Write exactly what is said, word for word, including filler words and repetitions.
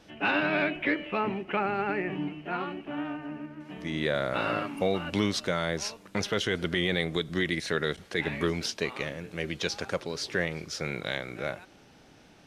I keep from crying sometimes. The uh, old blues guys, especially at the beginning, would really sort of take a broomstick and maybe just a couple of strings and, and uh,